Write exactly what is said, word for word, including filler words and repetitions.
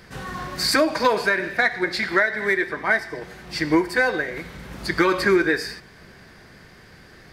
So close that, in fact, when she graduated from high school, she moved to L A to go to this